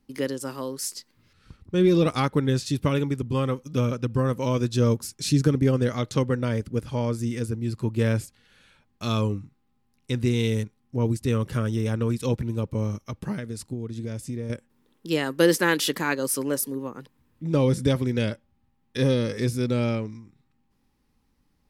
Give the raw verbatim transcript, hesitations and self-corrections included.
good as a host. Maybe a little awkwardness. She's probably gonna be the blunt of the the brunt of all the jokes. She's gonna be on there October ninth with Halsey as a musical guest. Um, and then while we stay on Kanye, I know he's opening up a, a private school. Did you guys see that? Yeah, but it's not in Chicago, so let's move on. No, it's definitely not. Uh, it's in um,